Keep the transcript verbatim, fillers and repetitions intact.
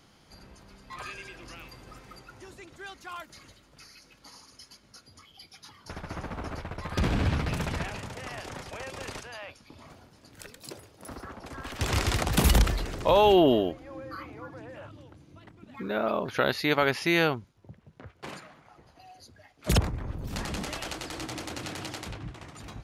Enemies around. Using drill charge. Oh no! I'm trying to see if I can see him.